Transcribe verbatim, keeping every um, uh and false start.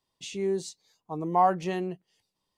issues on the margin.